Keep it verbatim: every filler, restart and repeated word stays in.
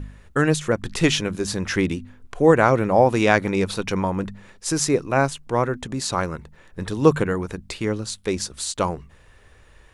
Earnest repetition of this entreaty, poured out in all the agony of such a moment, Sissy at last brought her to be silent, and to look at her with a tearless face of stone.